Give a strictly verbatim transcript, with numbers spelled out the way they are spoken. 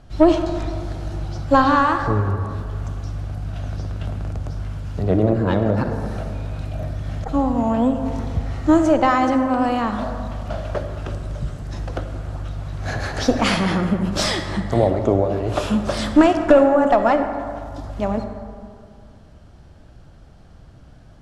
อุ้ยเหรอคะเดี๋ยวนี้มันหายไปหมดแล้วโอ้ยน่าเสียดายจังเลยอ่ะพี่อามต้องบอกไม่กลัวไงไม่กลัวแต่ว่าอย่ามัน